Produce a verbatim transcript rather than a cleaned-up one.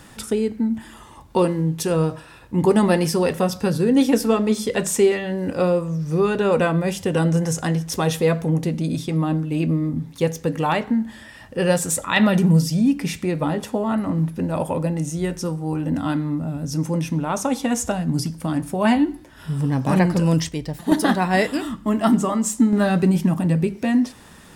treten. Und äh, im Grunde, wenn ich so etwas Persönliches über mich erzählen äh, würde oder möchte, dann sind es eigentlich zwei Schwerpunkte, die ich in meinem Leben jetzt begleiten. Das ist einmal die Musik. Ich spiele Waldhorn und bin da auch organisiert, sowohl in einem äh, symphonischen Blasorchester, im Musikverein Vorhelm. Wunderbar, und da können wir uns später kurz unterhalten. Und ansonsten äh, bin ich noch in der Big Band.